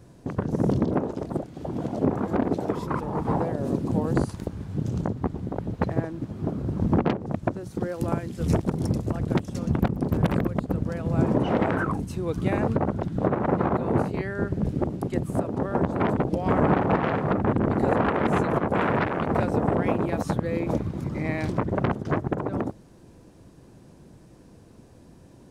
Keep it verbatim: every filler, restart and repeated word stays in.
Stations over there, of course. And this rail lines of, like I showed you, I switched the rail lines between the two again. It goes here, gets submerged into water because of, because of rain yesterday, and